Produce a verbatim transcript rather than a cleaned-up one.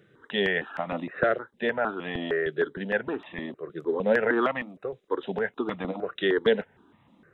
que analizar temas de, del primer mes, porque como no hay reglamento, por supuesto que tenemos que ver